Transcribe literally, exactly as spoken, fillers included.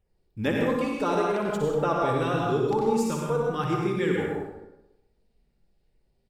Networking કાર્યક્રમ છોડતા પહેલા લોકોની સંપર્ક માહિતી મેળવો.